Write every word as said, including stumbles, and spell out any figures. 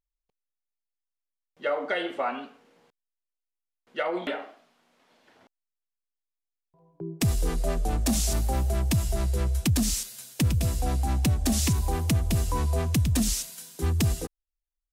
腰椎烦、腰痒。